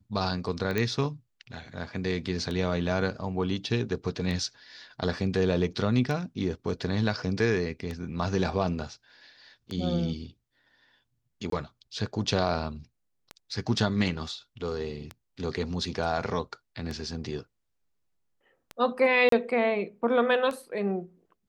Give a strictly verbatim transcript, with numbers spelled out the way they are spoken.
vas a encontrar eso, la, la gente que quiere salir a bailar a un boliche, después tenés a la gente de la electrónica y después tenés la gente de, que es más de las bandas. Mm, Y, y bueno, se escucha, se escucha menos lo de lo que es música rock en ese sentido. ok, ok. Por lo menos en